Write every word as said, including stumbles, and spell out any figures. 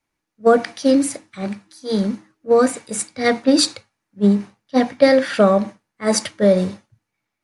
Watkins and Keene was established with capital from Astbury.